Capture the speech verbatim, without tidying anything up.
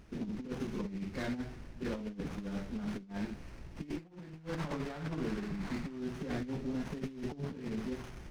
Cultura Centroamericana de la Universidad Nacional. Y hemos venido desarrollando desde el principio de este año una serie de conferencias